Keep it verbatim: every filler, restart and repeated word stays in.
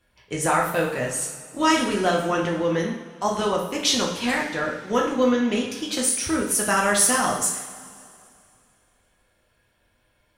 is our focus. Why do we love Wonder Woman? Although a fictional character, Wonder Woman may teach us truths about ourselves